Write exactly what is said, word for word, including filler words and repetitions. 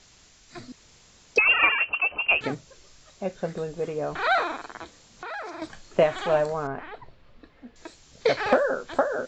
Actually, I'm doing video. That's what I want. The purr, purr.